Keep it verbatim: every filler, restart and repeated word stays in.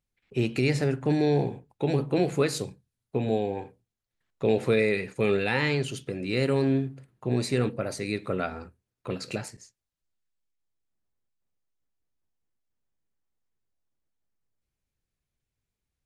Eh, quería saber cómo, cómo, cómo fue eso, cómo, cómo fue, fue online, suspendieron, cómo hicieron para seguir con la, con las clases.